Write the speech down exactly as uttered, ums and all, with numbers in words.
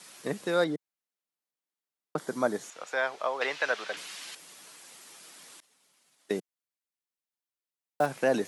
En este valle aguas termales, o sea, agua caliente natural. Sí. Aguas reales.